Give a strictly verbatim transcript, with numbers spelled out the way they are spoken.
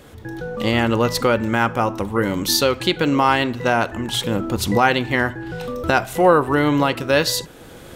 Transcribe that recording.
And let's go ahead and map out the rooms. So keep in mind that, I'm just gonna put some lighting here, that for a room like this,